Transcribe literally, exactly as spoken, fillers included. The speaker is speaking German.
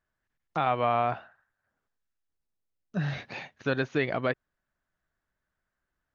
Aber so deswegen, aber